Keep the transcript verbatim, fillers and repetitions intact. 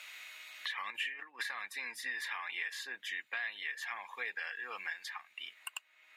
长居陆上竞技场也是举办演唱会的热门场地。